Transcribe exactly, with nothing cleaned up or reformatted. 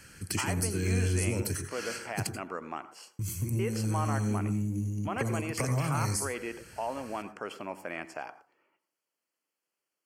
tysięcy złotych. It's Monarch Money. Monarch Money is a top-rated all-in-one personal finance app.